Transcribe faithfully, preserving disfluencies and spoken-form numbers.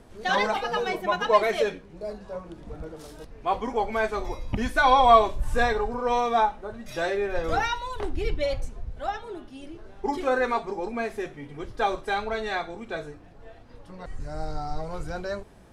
Mabruko kumaisa ko. Bisa wawa segro kurova. Ndajairira yo. Rova munhu giri beti. Rova munhu giri. Rutore mabruko kumaisa beti. Ngoti tautangura nyako ruita se. Ya, unoziya ndaye